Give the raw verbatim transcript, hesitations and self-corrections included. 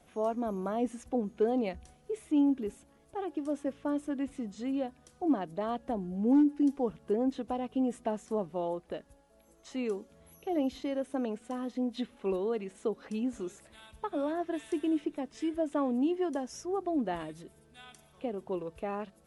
forma mais espontânea e simples, para que você faça desse dia uma data muito importante para quem está à sua volta. Tio, quero encher essa mensagem de flores, sorrisos, palavras significativas ao nível da sua bondade. Quero colocar